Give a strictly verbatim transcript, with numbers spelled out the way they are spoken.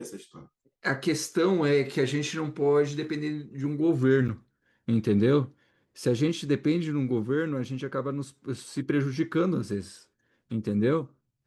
essa história. A questão é que a gente não pode depender de um governo, entendeu? Se a gente depende de um governo, a gente acaba nos, se prejudicando às vezes, entendeu?